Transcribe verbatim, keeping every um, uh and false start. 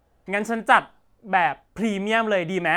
งั้นฉันจัดแบบพรีเมียมเลยดีไหม